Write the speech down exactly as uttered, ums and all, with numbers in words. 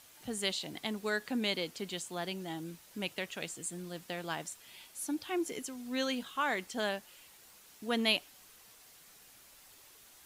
position, and we're committed to just letting them make their choices and live their lives. Sometimes it's really hard to, when they